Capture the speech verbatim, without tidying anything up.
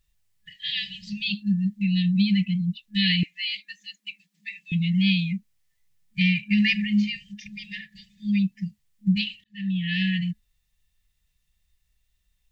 Os micos assim, na vida que a gente faz, e as pessoas ficam com vergonha alheia. É, eu lembro de um que me marcou muito dentro da minha área,